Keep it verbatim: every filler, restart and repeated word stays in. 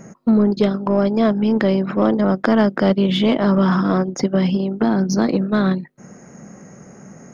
umuryango wa Nyampinga Yvonne wagaragarije abahanzi bahimbaza Imana